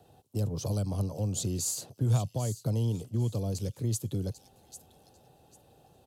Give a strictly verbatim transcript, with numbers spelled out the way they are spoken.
Jerusalemhan on siis pyhä paikka niin juutalaisille kristityille